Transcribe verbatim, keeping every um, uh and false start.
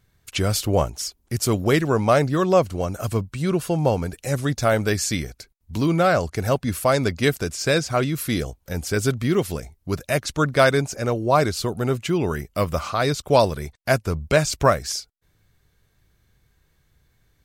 Just once. It's a way to remind your loved one of a beautiful moment every time they see it. Blue Nile can help you find the gift that says how you feel and says it beautifully, with expert guidance and a wide assortment of jewelry of the highest quality at the best price.